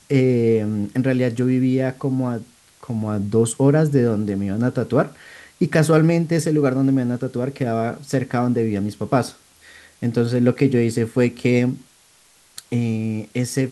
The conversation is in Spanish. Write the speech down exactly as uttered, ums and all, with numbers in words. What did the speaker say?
Eh, en realidad yo vivía como a, como a dos horas de donde me iban a tatuar y casualmente ese lugar donde me iban a tatuar quedaba cerca donde vivían mis papás. Entonces lo que yo hice fue que eh, ese